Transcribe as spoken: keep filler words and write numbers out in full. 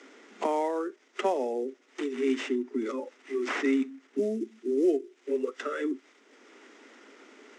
are tall in Haitian Creole. You'll say, ooh, whoa, one more time.